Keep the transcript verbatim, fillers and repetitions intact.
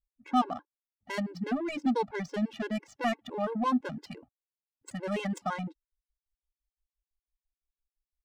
trauma, and no reasonable person should expect or want them to. Civilians find